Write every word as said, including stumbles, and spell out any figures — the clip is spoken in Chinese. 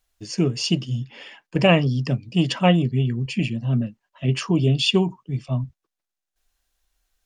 紫色西迪不但以等地差异为由拒绝他们，还出言羞辱对方。